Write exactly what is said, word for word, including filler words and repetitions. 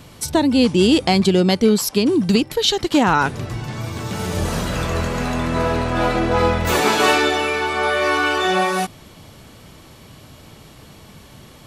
තරගයේදී Angelo මැතිව්ස්ගෙන් ද්විත්ව ශතකයක්.